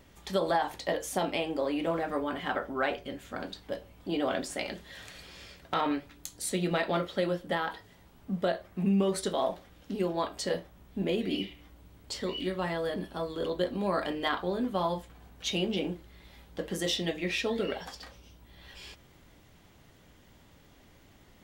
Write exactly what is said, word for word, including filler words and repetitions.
to the left at some angle. You don't ever want to have it right in front, but you know what I'm saying. Um, so you might want to play with that, but most of all, you'll want to maybe tilt your violin a little bit more, and that will involve changing the position of your shoulder rest.